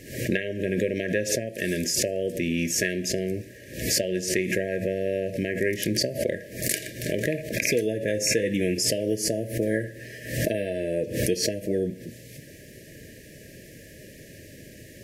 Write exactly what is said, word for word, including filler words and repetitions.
Now I'm going to go to my desktop and install the Samsung solid state drive uh, migration software. Okay, so like I said, you install the software. Uh, the software